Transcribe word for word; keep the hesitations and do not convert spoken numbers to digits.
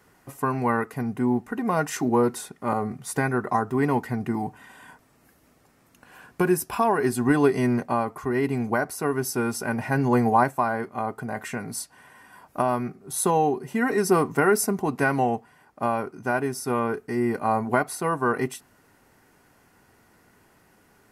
firmware can do pretty much what um, standard Arduino can do. But its power is really in uh, creating web services and handling Wi-Fi uh, connections. Um, so here is a very simple demo uh, that is uh, a um, web server. H